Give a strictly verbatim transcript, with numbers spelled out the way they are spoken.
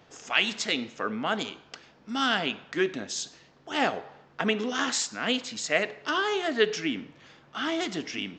Fighting for money? My goodness. Well, I mean, last night, he said, I had a dream. I had a dream